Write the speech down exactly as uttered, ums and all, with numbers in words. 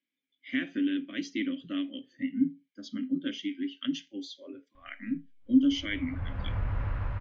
Häfele weist jedoch darauf hin, dass man unterschiedlich anspruchsvolle Fragen unterscheiden könnte.